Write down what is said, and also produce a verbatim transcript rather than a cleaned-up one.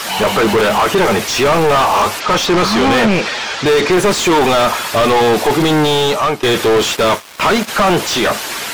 やっぱりこれ明らかに治安が悪化してますよね。はい、で、警察庁があの国民にアンケートをした体感治安、